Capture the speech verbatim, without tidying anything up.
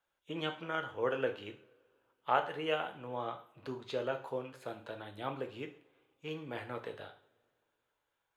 ᱤᱧ ᱟᱯᱱᱟᱨ ᱦᱚᱲ ᱞᱟᱹᱜᱤᱫ ᱟᱫ ᱨᱮᱭᱟᱜ ᱱᱚᱣᱟ ᱫᱩᱠ ᱡᱟᱞᱟ ᱠᱷᱚᱱ ᱥᱟᱱᱛᱟᱱᱟ ᱧᱟᱢ ᱞᱟᱹᱜᱤᱫ ᱤᱧ ᱢᱮᱦᱱᱚᱛ ᱮᱫᱟ᱾